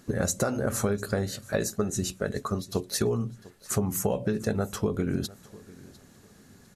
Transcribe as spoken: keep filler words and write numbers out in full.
Er ist dann erfolgreich, als man sich bei der Konstruktion vom Vorbild der Natur gelöst hat.